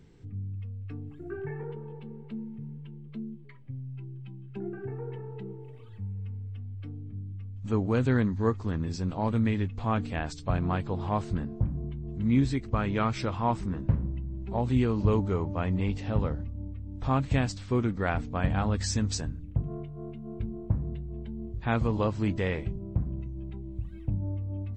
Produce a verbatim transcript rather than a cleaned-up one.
The Weather in Brooklyn is an automated podcast by Michael Hoffman. Music by Yasha Hoffman. Audio logo by Nate Heller. Podcast photograph by Alex Simpson. Have a lovely day.